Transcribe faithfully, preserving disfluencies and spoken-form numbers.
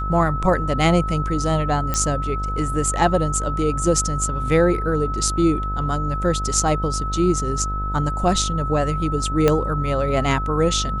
More important than anything presented on this subject is this evidence of the existence of a very early dispute among the first disciples of Jesus on the question of whether he was real or merely an apparition.